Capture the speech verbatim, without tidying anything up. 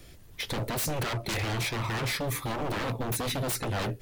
Stattdessen gab der Herrscher Harschuh Fremde und sicheres Geleit